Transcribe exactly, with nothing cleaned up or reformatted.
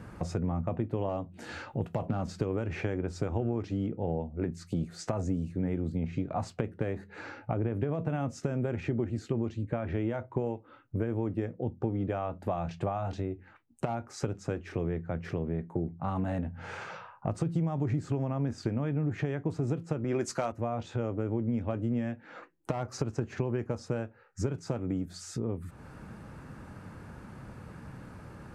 Sedmá kapitola od patnáctého verše, kde se hovoří o lidských vztazích v nejrůznějších aspektech a kde v devatenáctém verši Boží slovo říká, že jako ve vodě odpovídá tvář tváři, tak srdce člověka člověku. Amen. A co tím má Boží slovo na mysli? No jednoduše, jako se zrcadlí lidská tvář ve vodní hladině, tak srdce člověka se zrcadlí v